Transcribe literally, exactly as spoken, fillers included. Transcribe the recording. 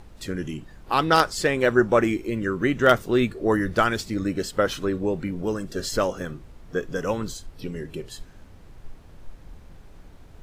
opportunity. I'm not saying everybody in your redraft league or your dynasty league especially will be willing to sell him that, that owns Jahmyr Gibbs.